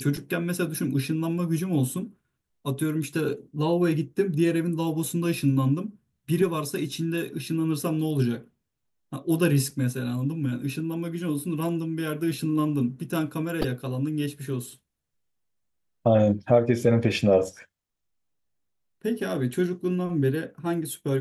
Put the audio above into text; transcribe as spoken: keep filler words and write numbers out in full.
Çocukken mesela düşün, ışınlanma gücüm olsun. Atıyorum işte lavaboya gittim. Diğer evin lavabosunda ışınlandım. Biri varsa içinde ışınlanırsam ne olacak? Ha, o da risk mesela, anladın mı? Yani ışınlanma gücün olsun, random bir yerde ışınlandın. Bir tane kameraya yakalandın, geçmiş olsun. Aynen. Herkes senin peşinde artık. Peki abi, çocukluğundan beri hangi süper